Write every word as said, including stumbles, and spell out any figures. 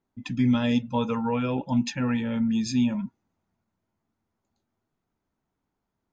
to be made by the Royal Ontario Museum.